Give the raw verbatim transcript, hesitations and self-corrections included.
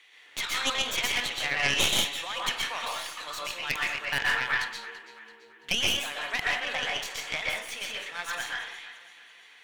Tiny temperature variations right across the cosmic microwave background. These directly relate to the density of the plasma